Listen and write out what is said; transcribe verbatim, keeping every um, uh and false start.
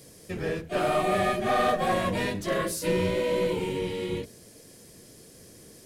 But thou in heaven intercede.